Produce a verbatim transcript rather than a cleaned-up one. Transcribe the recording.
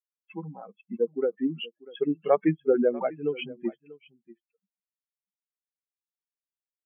formals i decoratius són propis del llenguatge noucentista.